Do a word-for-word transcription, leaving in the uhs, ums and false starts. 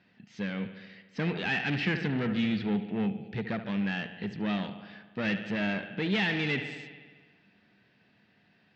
So, some I, I'm sure some reviews will will pick up on that as well. But uh, but yeah, I mean it's